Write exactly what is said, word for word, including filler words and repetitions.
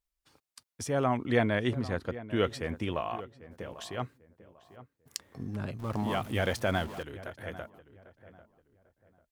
siellä on lienee ihmisiä, jotka työkseen tilaa teoksia. Näin varmaan. Ja järjestää näyttelyitä heitä